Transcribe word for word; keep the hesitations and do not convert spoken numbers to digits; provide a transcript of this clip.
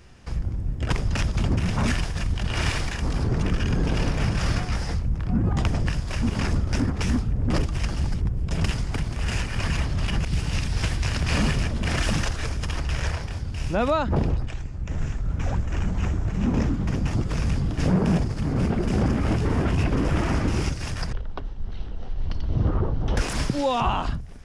Là-bas. Ouah.